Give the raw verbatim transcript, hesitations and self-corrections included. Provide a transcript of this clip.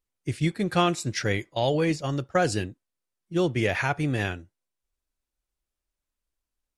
If you can concentrate always on the present, you'll be a happy man.